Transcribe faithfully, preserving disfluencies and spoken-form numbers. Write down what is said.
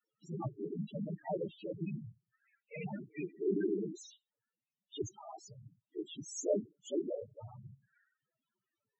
operating from the college setting, and it really is just awesome. It's just so, so well done.